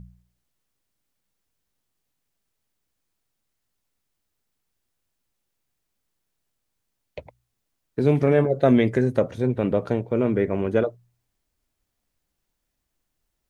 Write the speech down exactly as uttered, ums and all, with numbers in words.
Es un problema también que se está presentando acá en Colombia, digamos, ya la,